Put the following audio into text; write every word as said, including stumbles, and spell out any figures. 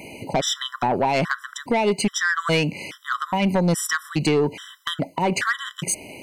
question about why I have gratitude journaling, you know, the mindfulness stuff we do. And I try to